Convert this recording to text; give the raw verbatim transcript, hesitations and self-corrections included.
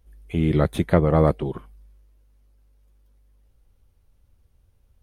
Y la chica dorada tour.